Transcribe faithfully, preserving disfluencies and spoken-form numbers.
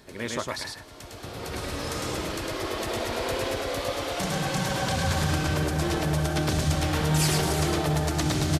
Regreso a casa.